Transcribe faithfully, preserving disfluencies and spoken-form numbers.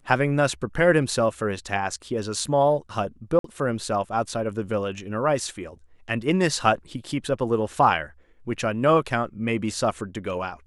Having thus prepared himself for his task, he has a small hut built for himself outside of the village in a rice field, and in this hut he keeps up a little fire, which on no account may be suffered to go out.